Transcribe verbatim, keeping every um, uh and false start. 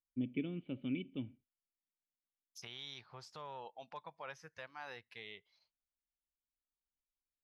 Me quiero un sazonito. Sí, justo un poco por ese tema de que